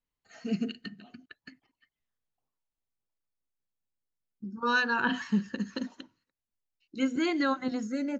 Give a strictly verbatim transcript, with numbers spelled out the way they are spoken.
Voilà. Les aînés, on est les aînés